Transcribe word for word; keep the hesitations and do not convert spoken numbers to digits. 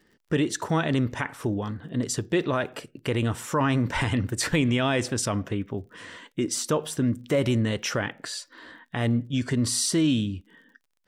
but it's quite an impactful one. And it's a bit like getting a frying pan between the eyes for some people. It stops them dead in their tracks. And you can see